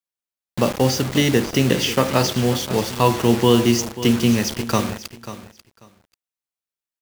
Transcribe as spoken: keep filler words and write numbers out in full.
But possibly the thing that struck us most was how global this thinking has become.